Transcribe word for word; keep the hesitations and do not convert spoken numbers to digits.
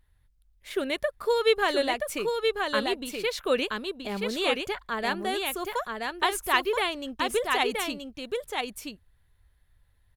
শুনে তো খুবই ভালো লাগছে! আমি বিশেষ করে এমনই একটা আরামদায়ক সোফা আর স্টাডি ডাইনিং টেবিল চাইছি।